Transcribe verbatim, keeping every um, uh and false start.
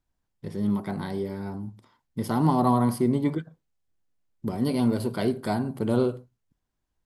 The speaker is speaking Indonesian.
biasanya makan ayam. Ya sama orang-orang sini juga banyak yang nggak suka ikan, padahal